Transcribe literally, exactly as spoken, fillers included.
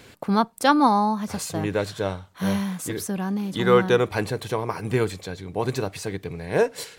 고맙죠 뭐 하셨어요. 맞습니다 진짜. 아, 씁쓸하네 정말. 이럴 때는 반찬 투정하면 안 돼요 진짜. 지금 뭐든지 다 비싸기 때문에.